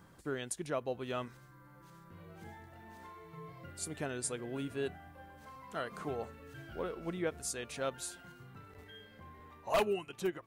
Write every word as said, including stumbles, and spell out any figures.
experience. Good job, Bubble Yum. So we kind of just like leave it. All right, cool. What what do you have to say, Chubbs? I wanted to take a